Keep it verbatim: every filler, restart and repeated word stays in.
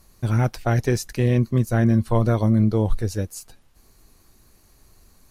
Rat weitestgehend mit seinen Forderungen durchgesetzt.